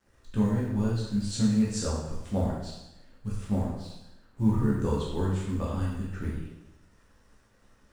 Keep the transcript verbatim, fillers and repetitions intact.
story it was concerning itself with Florence, with Florence, who heard those words from behind the tree.